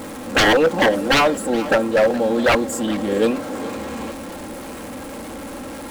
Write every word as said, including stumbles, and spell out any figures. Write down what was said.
港台灣附近有無幼稚園？